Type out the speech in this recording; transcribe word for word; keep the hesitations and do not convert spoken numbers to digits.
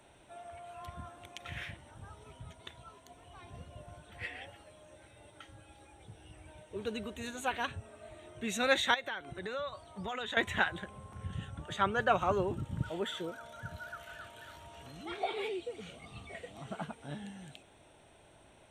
উল্টো দিক ঘুরতেছে চাকা, পিছনের শয়তান, এটা তো বড় শয়তান, সামনেরটা ভালো অবশ্য।